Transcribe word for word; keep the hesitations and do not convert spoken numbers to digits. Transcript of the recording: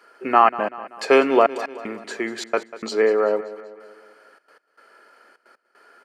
niner, turn left heading two seven zero.